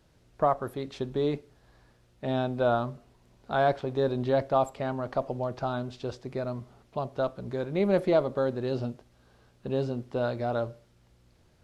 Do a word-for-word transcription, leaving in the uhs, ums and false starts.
proper feet should be. And uh, I actually did inject off camera a couple more times just to get them plumped up and good. And even if you have a bird that isn't that isn't uh, got a